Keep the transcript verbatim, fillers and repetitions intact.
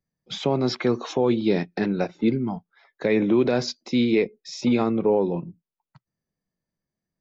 Sonas kelkfoje en la filmo kaj ludas tie sian rolon.